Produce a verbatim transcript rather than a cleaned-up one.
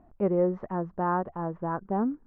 It is as bad as that then?